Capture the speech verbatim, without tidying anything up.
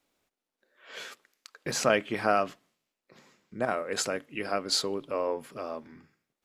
It's like you have now. It's like you have a sort of um,